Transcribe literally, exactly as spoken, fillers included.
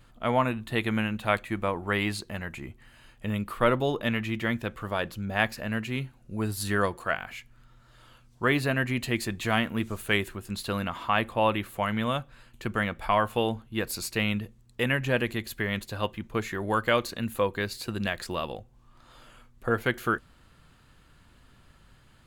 I wanted to take a minute and talk to you about Raze Energy, an incredible energy drink that provides max energy with zero crash. Raze Energy takes a giant leap of faith with instilling a high-quality formula to bring a powerful, yet sustained, energetic experience to help you push your workouts and focus to the next level. Perfect for